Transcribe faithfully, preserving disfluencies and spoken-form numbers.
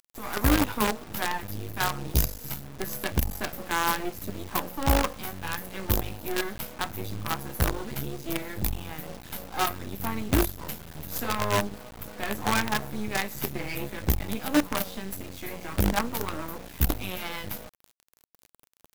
So I really hope that you found this step of guides to be helpful and that it will make your application process a little bit easier and um, you find it useful. So that is all I have for you guys today. If you have any other questions, make sure to drop them down below. And